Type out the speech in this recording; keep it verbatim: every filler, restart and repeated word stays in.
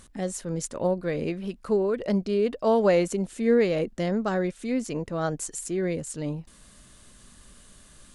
As for Mister Orgreave, he could and did always infuriate them by refusing to answer seriously.